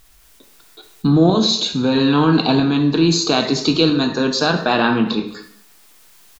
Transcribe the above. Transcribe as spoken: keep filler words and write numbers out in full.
Most well-known elementary statistical methods are parametric.